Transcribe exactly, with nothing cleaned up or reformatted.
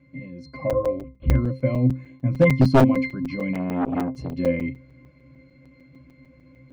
is Carl Carafel, and thank you so much for joining me here today.